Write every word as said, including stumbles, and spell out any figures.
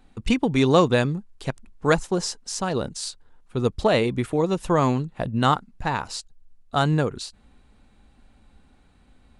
The people below them kept breathless silence, for the play before the throne had not passed unnoticed.